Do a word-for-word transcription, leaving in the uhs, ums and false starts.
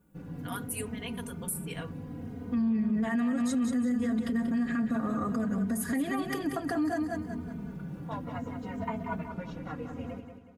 نقضي يوم هناك هتتبسطي قوي. امم لا انا ما رحتش المنتزه دي قبل كده، فانا حابه اجرب، بس خلينا ممكن نفكر مثلا